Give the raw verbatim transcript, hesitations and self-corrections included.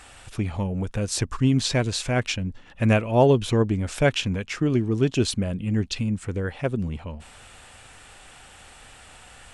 home with that supreme satisfaction and that all-absorbing affection that truly religious men entertain for their heavenly home.